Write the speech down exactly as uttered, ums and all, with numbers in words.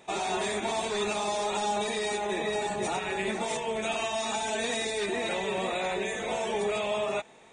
Hare Mola Hare Hare Mola Hare Hare Mola